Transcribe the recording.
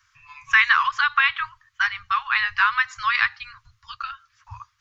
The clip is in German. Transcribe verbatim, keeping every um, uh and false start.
Seine Ausarbeitung sah den Bau einer damals neuartigen Hubbrücke vor.